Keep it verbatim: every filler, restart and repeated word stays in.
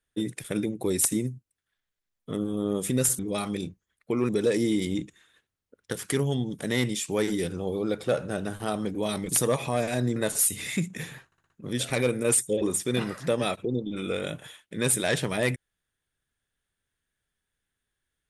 تخليهم كويسين. آه، في ناس اللي بعمل كله اللي بلاقي تفكيرهم أناني شوية، اللي هو يقول لك لا ده أنا هعمل وأعمل بصراحة يعني بنفسي. مفيش حاجة للناس خالص، فين المجتمع، فين ال- الناس اللي عايشة معاك.